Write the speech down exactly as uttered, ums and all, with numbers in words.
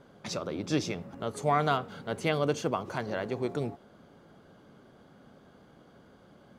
大小的一致性，那从而呢，那天鹅的翅膀看起来就会更。